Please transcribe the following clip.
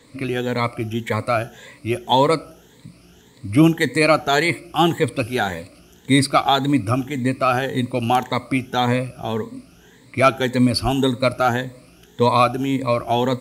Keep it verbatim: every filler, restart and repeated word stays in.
के लिए अगर आपकी जी चाहता है, ये औरत जून के तेरह तारीख अनखिफ्त किया है कि इसका आदमी धमकी देता है, इनको मारता पीटता है और क्या कहते हैं मिसहैंडल करता है, तो आदमी और औरत